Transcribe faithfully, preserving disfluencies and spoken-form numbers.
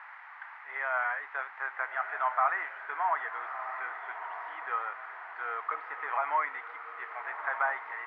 Et euh, tu as bien fait d'en parler, justement, il y avait aussi ce, ce souci de, de comme c'était vraiment une équipe qui défendait très bas et qui allait